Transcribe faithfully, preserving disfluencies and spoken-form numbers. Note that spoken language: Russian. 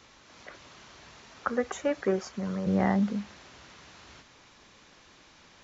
включи песню мияги